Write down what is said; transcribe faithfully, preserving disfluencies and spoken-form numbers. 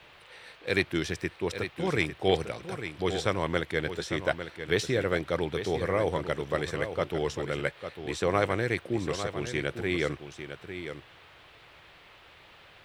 Erityisesti tuosta Torin kohdalta voisi sanoa melkein, että siitä Vesijärven kadulta tuohon Rauhankadun väliselle katuosuudelle, niin se on aivan eri kunnossa kuin siinä Trion